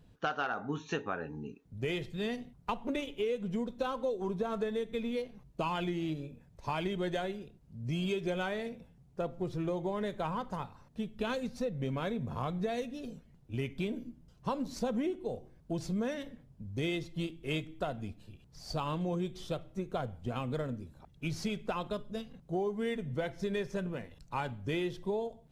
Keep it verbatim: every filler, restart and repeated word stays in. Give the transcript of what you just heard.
তা তারা বুঝতে পারেননি। देश ने अपनी एकजुटता को ऊर्जा देने के लिए ताली थाली बजाई, दिए जलाए। तब कुछ लोगों ने कहा था कि क्या इससे बीमारी भाग जाएगी, लेकिन हम सभी को उसमें देश की एकता दिखी, सामूहिक शक्ति का जागरण दिखा। इसी ताकत ने कोविड वैक्सीनेशन में आज देश को